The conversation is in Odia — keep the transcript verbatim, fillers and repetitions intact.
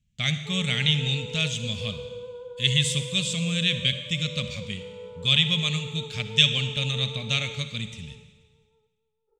ତାଙ୍କ ରାଣୀ ମୁମତାଜ ମହଲ ଏହି ଶୋକ ସମୟରେ ବ୍ୟକ୍ତିଗତ ଭାବେ ଗରିବମାନଙ୍କୁ ଖାଦ୍ୟ ବଣ୍ଟନର ତଦାରଖ କରିଥିଲେ।